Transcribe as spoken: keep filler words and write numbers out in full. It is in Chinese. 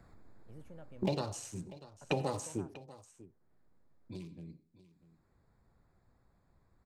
你是去那边吗？东大寺，东大寺，东大寺，嗯嗯嗯嗯。